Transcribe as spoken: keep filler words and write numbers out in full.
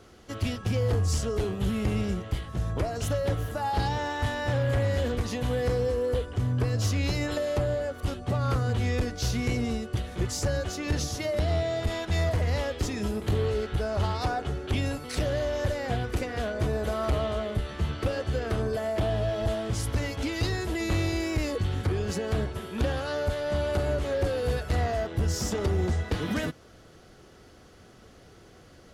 It gets so weak as the fire engine red, then she left upon your cheek. It's such a shame you had to break the heart you could have counted on. But the last thing you need is another episode.